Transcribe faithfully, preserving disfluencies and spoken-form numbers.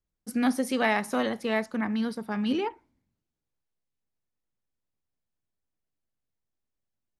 No sé si vayas sola, si vayas con amigos o familia.